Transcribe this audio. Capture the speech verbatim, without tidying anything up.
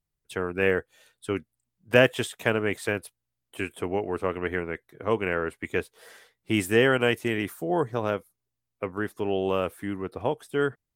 turn there. So that just kind of makes sense to, to what we're talking about here in the Hogan eras, because he's there in nineteen eighty-four. He'll have a brief little uh, feud with the Hulkster.